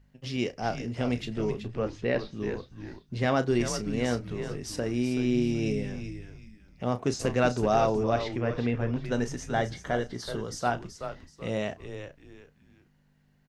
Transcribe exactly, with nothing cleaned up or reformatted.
de, a, realmente do, do processo do, de amadurecimento, isso aí é uma coisa gradual. Eu acho que vai também vai muito da necessidade de cada pessoa, sabe? É,